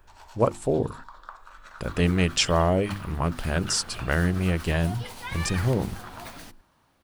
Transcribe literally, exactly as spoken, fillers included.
What for? That they may try and repent to marry me again, and to whom?